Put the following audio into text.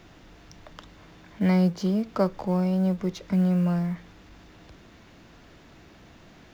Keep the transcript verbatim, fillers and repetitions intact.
найди какое нибудь аниме